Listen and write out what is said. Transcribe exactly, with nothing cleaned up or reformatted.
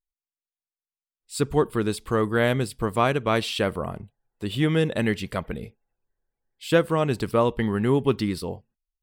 Support for this program is provided by Chevron, the human energy company. Chevron is developing renewable diesel,